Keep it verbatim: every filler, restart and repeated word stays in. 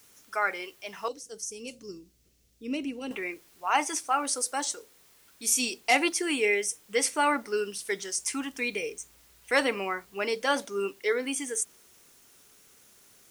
garden in hopes of seeing it bloom. You may be wondering, why is this flower so special? You see, every two years, this flower blooms for just two to three days. Furthermore, when it does bloom, it releases a